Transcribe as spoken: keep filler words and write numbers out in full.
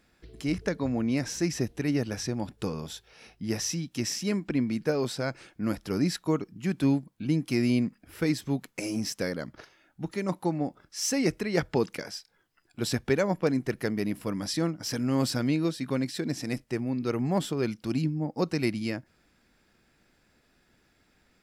Que esta comunidad seis estrellas la hacemos todos. Y así que siempre invitados a nuestro Discord, YouTube, LinkedIn, Facebook e Instagram. Búsquenos como seis estrellas podcast. Los esperamos para intercambiar información, hacer nuevos amigos y conexiones en este mundo hermoso del turismo, hotelería